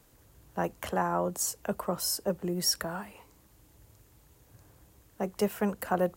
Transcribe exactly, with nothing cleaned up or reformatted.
like clouds across a blue sky, like different coloured